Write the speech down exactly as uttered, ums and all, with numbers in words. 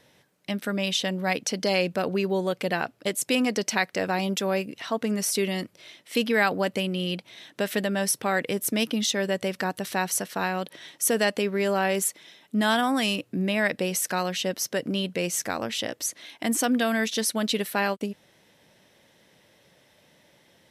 information right today, but we will look it up. It's being a detective. I enjoy helping the student figure out what they need, but for the most part, it's making sure that they've got the FAFSA filed so that they realize not only merit-based scholarships, but need-based scholarships. And some donors just want you to file the